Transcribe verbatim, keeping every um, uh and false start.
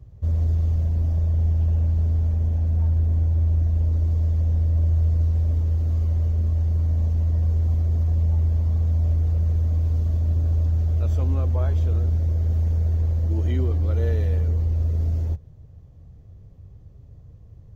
Nós somos na baixa, né? O rio agora é